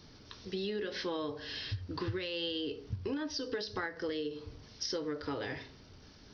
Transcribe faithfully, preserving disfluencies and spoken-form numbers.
beautiful gray, not super sparkly silver color.